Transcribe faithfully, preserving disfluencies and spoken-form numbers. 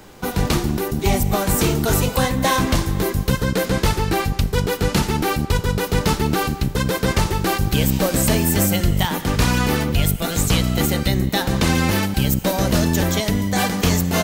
diez por cinco, cincuenta. diez por seis, sesenta. diez por siete, setenta. diez por ocho, ochenta. diez por